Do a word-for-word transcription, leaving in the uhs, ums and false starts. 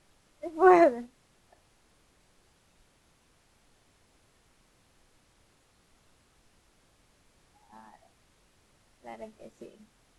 Se puede. Claro, claro que sí.